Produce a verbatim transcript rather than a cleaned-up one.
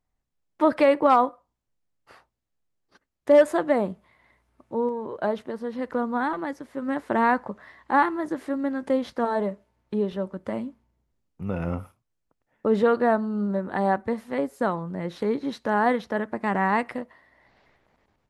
Porque é igual. Pensa bem. O, as pessoas reclamam, ah, mas o filme é fraco. Ah, mas o filme não tem história. E o jogo tem? Não. O jogo é, é a perfeição, né? Cheio de história, história pra caraca.